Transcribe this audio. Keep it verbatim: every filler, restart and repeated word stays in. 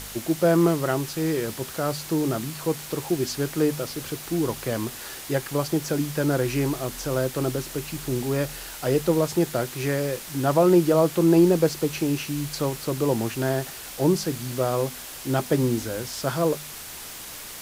Ukupem v rámci podcastu Na východ trochu vysvětlit asi před půl rokem, jak vlastně celý ten režim a celé to nebezpečí funguje. A je to vlastně tak, že Navalny dělal to nejnebezpečnější, co, co bylo možné. On se díval na peníze, sahal